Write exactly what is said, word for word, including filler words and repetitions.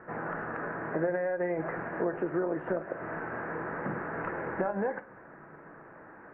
and then add ink, which is really simple. Now next